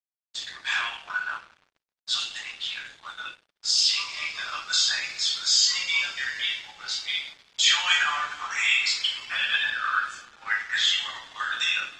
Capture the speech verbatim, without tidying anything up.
这个票完了。So thank you for the singing of the saints, for the singing of your people as we join our praise to heaven and earth, Lord, because you are worthy of